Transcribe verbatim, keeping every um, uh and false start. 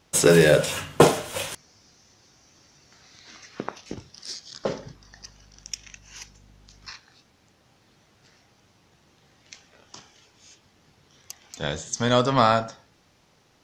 سريعات. Das ist mein Automat.